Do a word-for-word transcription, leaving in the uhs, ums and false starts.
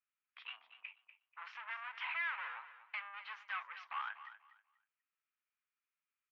Jamie. Most of them are terrible, and they just don't respond.